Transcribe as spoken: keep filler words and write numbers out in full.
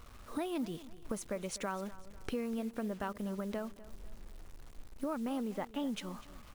Landy, whispered Estrella, peering in from the balcony window. Your mammy's an angel.